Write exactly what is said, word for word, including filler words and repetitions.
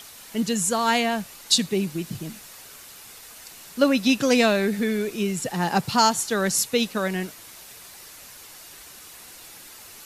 and desire to be with him. Louis Giglio, who is a pastor, a speaker, and an